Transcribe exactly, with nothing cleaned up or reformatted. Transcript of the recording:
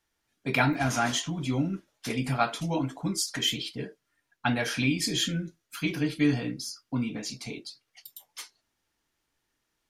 begann er sein Studium der Literatur- und Kunstgeschichte an der Schlesischen Friedrich-Wilhelms-Universität.